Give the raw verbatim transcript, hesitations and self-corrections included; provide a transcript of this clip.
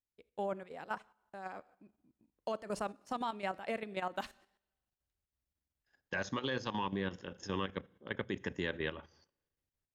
on vielä. Oletteko samaa mieltä, eri mieltä? Täsmälleen samaa mieltä, että se on aika, aika pitkä tie vielä.